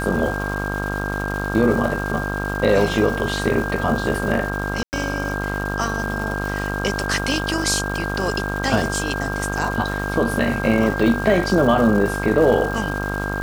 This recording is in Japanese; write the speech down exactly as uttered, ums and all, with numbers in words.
つも夜までかな、えー、お仕事してるって感じですね。えー、あの、えっと、家庭教師っていうといち対いちなんですか？はい、あ、そうですね、えーと、いち対いちのもあるんですけど、うん、